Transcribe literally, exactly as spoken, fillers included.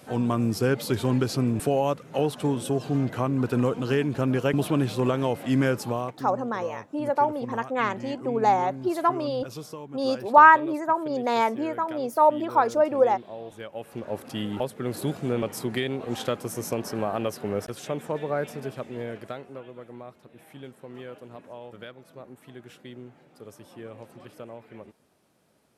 und man selbst sich so ein bisschen vor Ort aussuchen kann, mit den Leuten reden kann direkt, muss man nicht so lange auf E-Mails warten. เขาทำไมอ่ะพี่จะต้องมีพนักงานที่ดูแลพี่จะต้องมีมีว่านพี่จะต้องมีแนนพี่จะต้องมีส้มที่คอยช่วยดูแล sehr offen auf die Ausbildungssuchenden zugehen, anstatt dass es sonst immer andersrum ist. Das ist schon vorbereitet. Ich habe mir Gedanken darüber gemacht, habe mich viel informiert und habe auch Bewerbungsmappen viele geschrieben, sodass ich hier hoffentlich dann auch jemanden